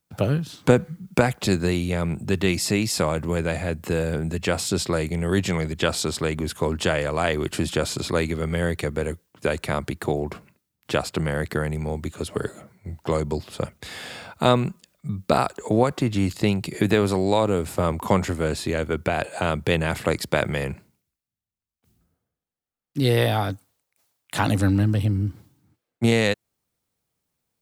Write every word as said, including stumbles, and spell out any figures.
suppose. But back to the um, the D C side where they had the the Justice League, and originally the Justice League was called J L A, which was Justice League of America, but it, they can't be called Just America anymore because we're global. So, um, but what did you think? There was a lot of um, controversy over Bat, uh, Ben Affleck's Batman. Yeah, I can't even remember him. Yeah.